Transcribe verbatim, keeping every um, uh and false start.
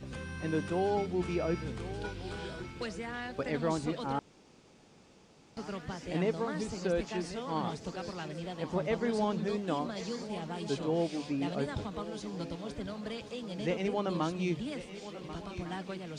and the door will be open. Pues ya for everyone who asks, and everyone who searches asks, and for everyone who knocks, the door will be open. Is there anyone among you